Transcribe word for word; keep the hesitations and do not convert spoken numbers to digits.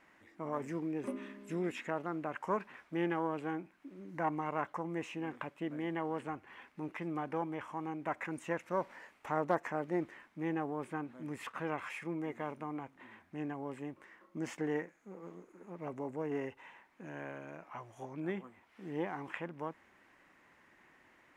جورش کردن در کار می نوازن، در مرکو میشینن قطعی می نوازن، ممکن مدا میخوانند، در کنسرت ها پرده کردیم می نوازن، موسیقی را شروع میگرداند می نوازیم، مثل ربابای افغانی هم خیلی بود.